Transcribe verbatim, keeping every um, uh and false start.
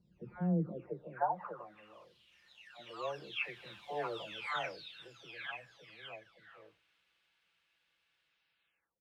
The tires are pushing backward on the road, and the road is pushing forward on the tires. This is an action real compared